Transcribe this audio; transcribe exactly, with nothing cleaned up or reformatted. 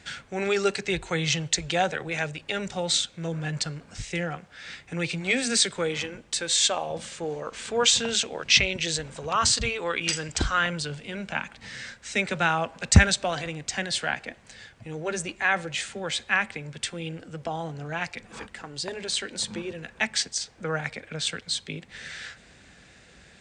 when we look at the equation together. We have the impulse momentum theorem, and we can use this equation to solve for forces or changes in velocity or even times of impact. Think about a tennis ball hitting a tennis racket. You know, what is the average force acting between the ball and the racket? If it comes in at a certain speed and it exits the racket at a certain speed,